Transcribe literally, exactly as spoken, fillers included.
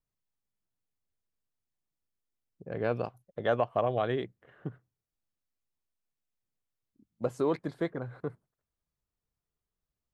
يا جدع يا جدع حرام عليك. بس قلت الفكرة.